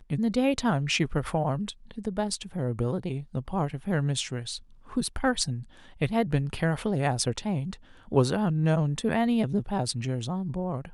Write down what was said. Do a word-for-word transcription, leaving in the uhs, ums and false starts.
In the daytime she performed, to the best of her ability, the part of her mistress, whose person, it had been carefully ascertained, was unknown to any of the passengers on board.